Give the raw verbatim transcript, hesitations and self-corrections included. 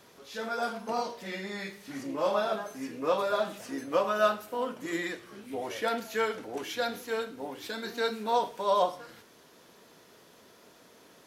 Shamadan porté, Mohamed, Mohamed, Mohamed, faut le dire. Mon cher monsieur, mon cher monsieur, mon cher monsieur ne mord pas.